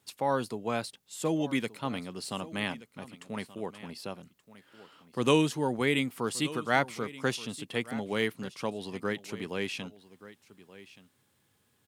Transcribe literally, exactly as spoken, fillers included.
As far as the west, so will be the coming of the Son of Man, Matthew twenty-four twenty-seven. For those who are waiting for a secret rapture of Christians to take them away from the troubles of the Great Tribulation,